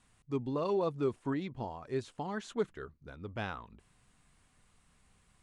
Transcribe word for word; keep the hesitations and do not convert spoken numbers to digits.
The blow of the free paw is far swifter than the bound.